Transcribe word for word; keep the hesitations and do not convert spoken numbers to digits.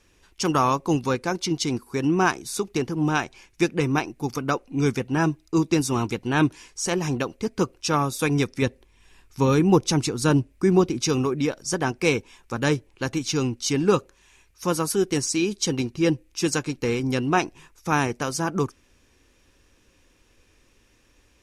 Trong đó, cùng với các chương trình khuyến mại, xúc tiến thương mại, việc đẩy mạnh cuộc vận động người Việt Nam ưu tiên dùng hàng Việt Nam sẽ là hành động thiết thực cho doanh nghiệp Việt. Với một trăm triệu dân, quy mô thị trường nội địa rất đáng kể và đây là thị trường chiến lược. Phó giáo sư tiến sĩ Trần Đình Thiên, chuyên gia kinh tế nhấn mạnh phải tạo ra đột